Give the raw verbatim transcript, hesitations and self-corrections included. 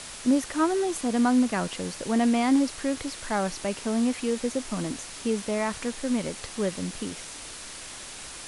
It is commonly said among the gauchos that when a man has proved his prowess by killing a few of his opponents, he is thereafter permitted to live in peace.